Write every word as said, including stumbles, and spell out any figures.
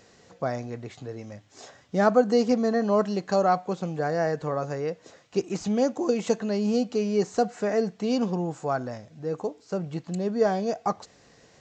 पाएंगे डिक्शनरी में। यहाँ पर देखिए मैंने नोट लिखा और आपको समझाया है थोड़ा सा ये कि इसमें कोई शक नहीं है कि ये सब फ़ेल तीन हरूफ वाले हैं। देखो सब जितने भी आएंगे